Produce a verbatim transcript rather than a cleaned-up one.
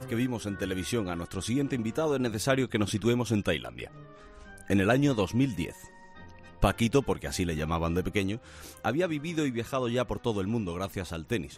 que vimos en televisión a nuestro siguiente invitado, es necesario que nos situemos en Tailandia. En el año dos mil diez. Paquito, porque así le llamaban de pequeño, había vivido y viajado ya por todo el mundo gracias al tenis.